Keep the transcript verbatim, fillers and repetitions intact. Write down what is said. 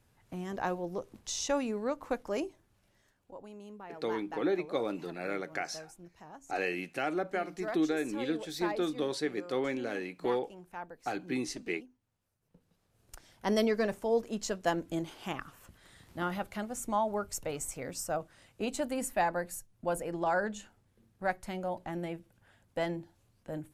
And I will look, show you real quickly what we mean by a Beethoven colérico abandonara la casa. Al editar la partitura en mil ochocientos doce, Beethoven la dedicó al príncipe. And then you're going to fold each of them in half. Now I have kind of a small workspace here, so each of these fabrics was a large rectangle, and they've been then